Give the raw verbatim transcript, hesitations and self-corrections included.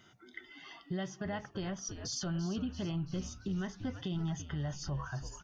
Las brácteas son muy diferentes y más pequeñas que las hojas.